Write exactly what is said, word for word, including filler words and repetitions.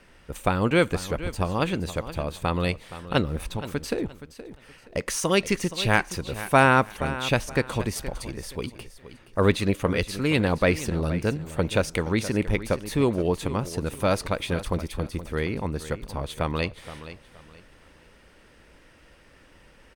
the founder of This Reportage and This Reportage family, and I'm a photographer too. Excited to chat to the fab Francesca Codispotti this week. Originally from Italy and now based in London, Francesca recently picked up two awards from us in the first collection of twenty twenty-three on This Reportage family.